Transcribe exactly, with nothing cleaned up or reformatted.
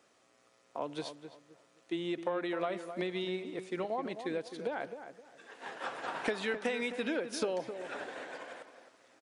I'll just be a part of your life. Maybe if you don't want me to, that's too bad. Because you're paying me to do it. So